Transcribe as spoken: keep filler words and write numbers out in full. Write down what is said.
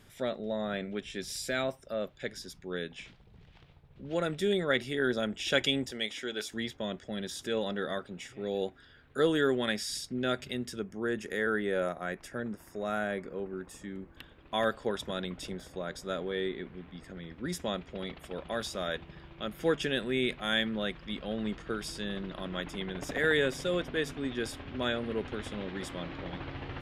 front line, which is south of Pegasus Bridge. What I'm doing right here is I'm checking to make sure this respawn point is still under our control. Earlier when I snuck into the bridge area, I turned the flag over to our corresponding team's flag, so that way it would become a respawn point for our side. Unfortunately, I'm like the only person on my team in this area, so it's basically just my own little personal respawn point.